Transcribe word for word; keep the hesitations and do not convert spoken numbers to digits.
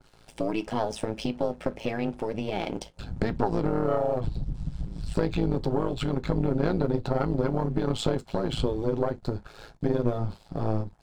forty calls from people preparing for the end. People that are uh, thinking that the world's going to come to an end anytime, they want to be in a safe place, so they'd like to be in a, a